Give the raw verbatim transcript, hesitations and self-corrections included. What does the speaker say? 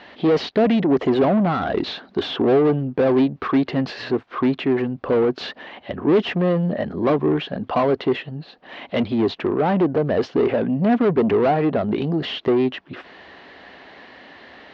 He has studied with his own eyes the swollen-bellied pretenses of preachers and poets, and rich men and lovers and politicians, and he has derided them as they have never been derided on the English stage before.